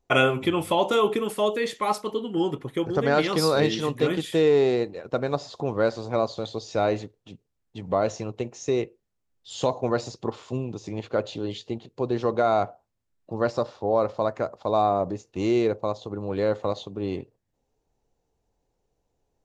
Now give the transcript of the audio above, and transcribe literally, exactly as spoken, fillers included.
Cara, o que não falta, o que não falta é espaço para todo mundo, porque o Eu mundo é também acho que não- a imenso, é gente não tem que gigante. ter. Também nossas conversas, relações sociais de, de, de bar, assim, não tem que ser só conversas profundas, significativas. A gente tem que poder jogar conversa fora, falar, que- falar besteira, falar sobre mulher, falar sobre